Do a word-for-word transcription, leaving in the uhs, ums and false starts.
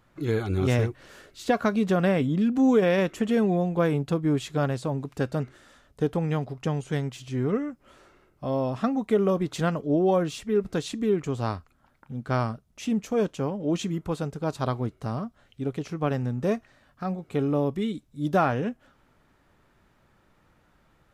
예, 안녕하세요. 예, 시작하기 전에 일부의 최재형 의원과의 인터뷰 시간에서 언급됐던 대통령 국정수행 지지율, 어, 한국갤럽이 지난 오월 십일부터 십이일 조사, 그러니까 취임 초였죠. 오십이 퍼센트가 잘하고 있다. 이렇게 출발했는데 한국갤럽이 이달